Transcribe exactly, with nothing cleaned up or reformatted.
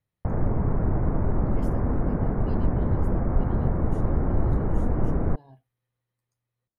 Aquesta quantitat mínima es denomina la tensió de deserció escolar.